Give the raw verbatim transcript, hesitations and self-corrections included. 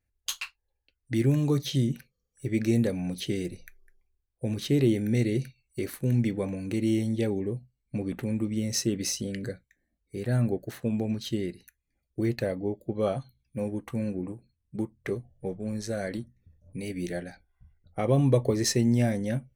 Birungo ki ebigenda mu muceere? Omuceere y'emmere efumbibwa mu ngeri ey'enjawulo mu bitundu by'ensi ebisinga era ng'okufumba omuceere weetaaga okuba n'obutungulu, butto, obunzaali n'ebirala. Abamu bakozesa ennyaanya